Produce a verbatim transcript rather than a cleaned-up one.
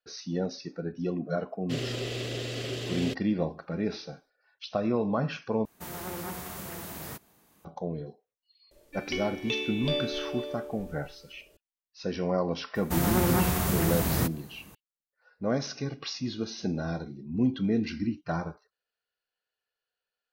ciência para dialogar connosco. Por incrível que pareça, está ele mais pronto com ele. Apesar disto, nunca se furta a conversas, sejam elas cabeludas ou levezinhas. Não é sequer preciso acenar-lhe, muito menos gritar-lhe.